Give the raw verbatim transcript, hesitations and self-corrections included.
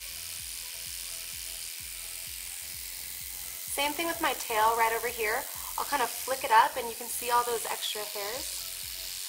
Same thing with my tail right over here. I'll kind of flick it up and you can see all those extra hairs.